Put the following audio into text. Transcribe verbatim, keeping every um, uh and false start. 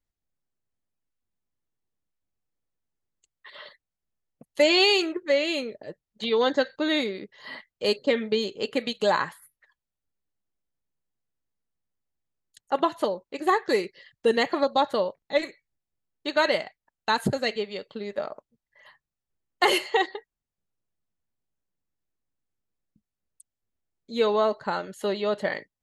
Thing, thing. Do you want a clue? It can be, it can be glass. A bottle, exactly. The neck of a bottle. I, you got it. That's because I gave you a clue, though. You're welcome. So your turn.